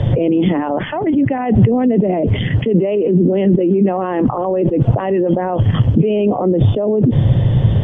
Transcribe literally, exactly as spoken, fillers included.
Anyhow, how are you guys doing today? Today is Wednesday. You know, I am always excited about being on the show with